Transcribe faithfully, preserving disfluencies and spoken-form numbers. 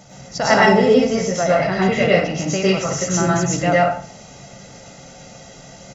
So I believe this is like a country that we can stay for six months without